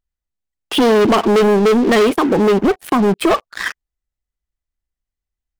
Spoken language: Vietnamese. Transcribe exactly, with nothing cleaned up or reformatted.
Thì bọn mình đến đấy xong bọn mình book phòng trước.